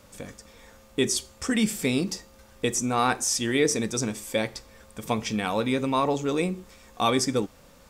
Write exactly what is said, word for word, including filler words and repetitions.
effect. It's pretty faint, it's not serious, and it doesn't affect the functionality of the models really. Obviously the